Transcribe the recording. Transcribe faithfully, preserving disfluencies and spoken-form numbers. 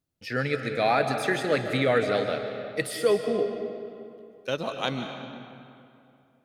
Journey of the Gods. It's seriously like V R Zelda. It's so cool. That's a I'm